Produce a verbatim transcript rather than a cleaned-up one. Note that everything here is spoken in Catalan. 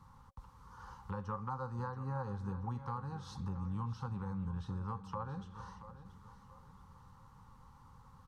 La jornada diària és de vuit hores de dilluns a divendres i de dotze hores